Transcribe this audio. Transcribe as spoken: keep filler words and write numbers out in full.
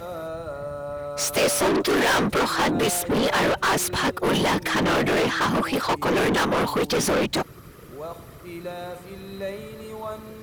ষ্টেচনটো ৰামপ্ৰসাদ বিস্মী আৰু আছফাক উল্লাহ খানৰ দৰে সাহসীসকলৰ নামৰ সৈতে জড়িত।